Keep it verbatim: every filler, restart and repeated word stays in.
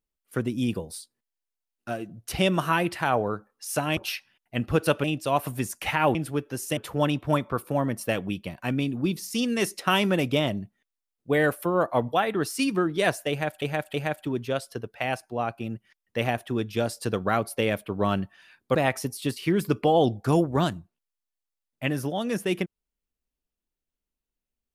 for the Eagles. Uh, Tim Hightower signs and puts up eights off of his couch with the same twenty-point performance that weekend. I mean, we've seen this time and again where for a wide receiver, yes, they have to have to have to adjust to the pass blocking. They have to adjust to the routes they have to run. But backs, it's just, here's the ball, go run. And as long as they can